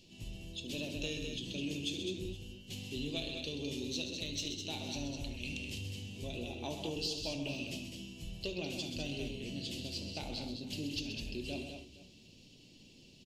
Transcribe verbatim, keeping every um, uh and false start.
Chúng ta đặt tên thì chúng ta lưu trữ. Thì như vậy tôi vừa hướng dẫn các anh chị tạo ra một cái gọi là auto responder, tức là chúng ta hiểu đấy là chúng ta sẽ tạo ra một cái thư trả lời tự động.